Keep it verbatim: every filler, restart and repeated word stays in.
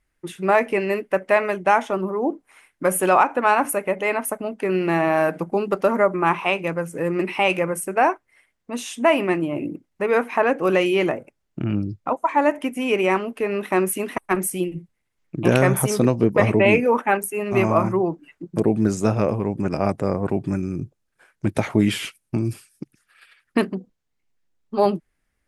مش في دماغك ان انت بتعمل ده عشان هروب. بس لو قعدت مع نفسك هتلاقي نفسك ممكن آه، تكون بتهرب مع حاجة بس من حاجة، بس ده مش دايما يعني، ده بيبقى في حالات قليلة يعني، امم. او في حالات كتير يعني، ممكن خمسين خمسين. يعني ده خمسين حاسس انه بتكون بيبقى هروب. محتاج وخمسين بيبقى اه، هروب. هروب من الزهق، هروب من القعدة، هروب من من التحويش. مم. ممكن.